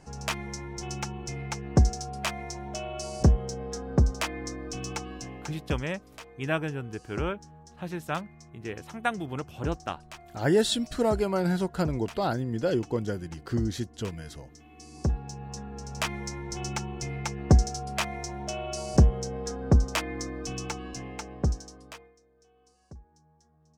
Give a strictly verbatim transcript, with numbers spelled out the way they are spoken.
그 시점에 이낙연 전 대표를 사실상 이제 상당 부분을 버렸다. 아예 심플하게만 해석하는 것도 아닙니다. 유권자들이 그 시점에서.